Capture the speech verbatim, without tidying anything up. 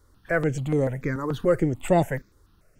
ever to do that again. I was working with traffic